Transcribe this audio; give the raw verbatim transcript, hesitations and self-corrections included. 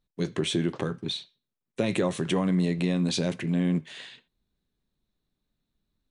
with Pursuit of Purpose. Thank y'all for joining me again this afternoon.